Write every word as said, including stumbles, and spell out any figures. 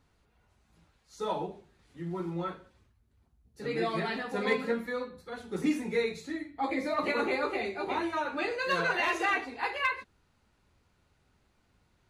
So you wouldn't want to, to make, him, to make him feel special because he's engaged too. Okay, so okay, okay, okay, okay. Why y'all? Wait, no, no, no, no, I got you. I got you.